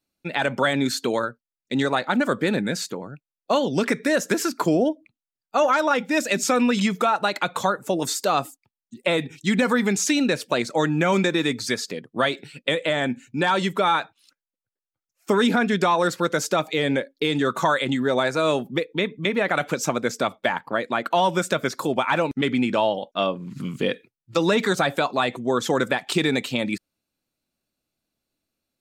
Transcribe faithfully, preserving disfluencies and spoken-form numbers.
at a brand new store and you're like, I've never been in this store. Oh, look at this. This is cool. Oh, I like this. And suddenly you've got like a cart full of stuff and you've never even seen this place or known that it existed, right? And, and now you've got three hundred dollars worth of stuff in in your cart and you realize, oh, maybe, maybe I got to put some of this stuff back, right? Like all this stuff is cool, but I don't maybe need all of it. The Lakers, I felt like, were sort of that kid in a candy